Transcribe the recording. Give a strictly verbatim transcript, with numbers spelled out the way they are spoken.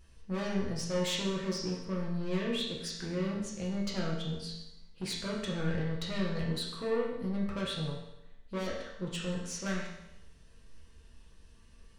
When, as though she were his equal in years, experience, and intelligence, he spoke to her in a tone that was cool and impersonal, yet which went slack